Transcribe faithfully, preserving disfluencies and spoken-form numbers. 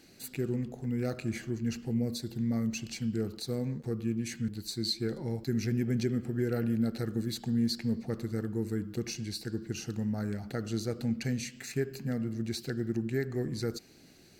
W kierunku no, jakiejś również pomocy tym małym przedsiębiorcom podjęliśmy decyzję o tym, że nie będziemy pobierali na targowisku miejskim opłaty targowej do trzydziestego pierwszego maja. Także za tą część kwietnia od dwudziestego drugiego i za